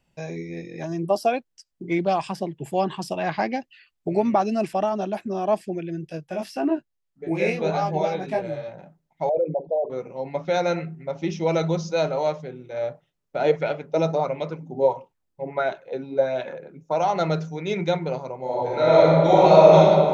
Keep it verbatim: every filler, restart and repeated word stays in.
يعني اندثرت، جه بقى حصل طوفان، حصل اي حاجه، وجم مم. بعدين الفراعنه اللي احنا نعرفهم اللي من ثلاثة آلاف سنه، وايه بالنسبة وقعدوا بقى لأحوال مكانهم. ال- حوار المقابر، هم فعلا ما فيش ولا جثة لقوها في ال في أي في, في الثلاث أهرامات الكبار. هم ال- الفراعنة مدفونين جنب الأهرامات، إنما جوه الأهرامات